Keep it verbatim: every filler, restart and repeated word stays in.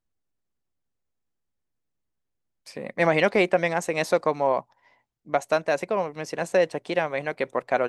Sí, me imagino que ahí también hacen eso como bastante, así como mencionaste de Shakira, me imagino que por Karol